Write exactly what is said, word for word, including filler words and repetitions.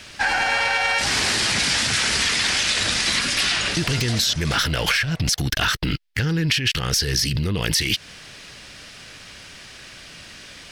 Übrigens, wir machen auch Schadensgutachten. Garlensche Straße siebenundneunzig.